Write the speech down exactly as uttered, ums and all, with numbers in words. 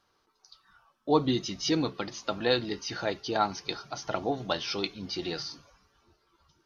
Обе эти темы представляют для Тихоокеанских островов большой интерес.